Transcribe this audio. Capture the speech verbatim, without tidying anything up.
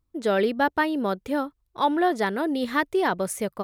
ଜଳିବା ପାଇଁ ମଧ୍ୟ ଅମ୍ଳଜାନ ନିହାତି ଆବଶ୍ୟକ ।